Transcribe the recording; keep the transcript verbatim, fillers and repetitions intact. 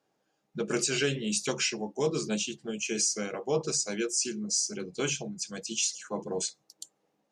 На протяжении истекшего года значительную часть своей работы Совет сильно сосредоточил на тематических вопросах.